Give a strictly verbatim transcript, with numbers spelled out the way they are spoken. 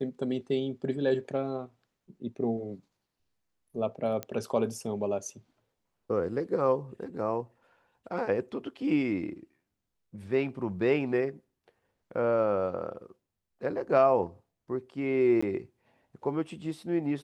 também tem privilégio pra ir pro, lá pra, pra escola de samba lá, assim. Ó, é legal, legal. Ah, é tudo que vem pro bem, né? Ah, é legal, porque, como eu te disse no início